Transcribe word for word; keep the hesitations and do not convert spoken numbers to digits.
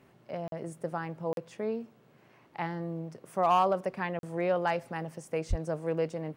uh, is divine poetry. And for all of the kind of real life manifestations of religion in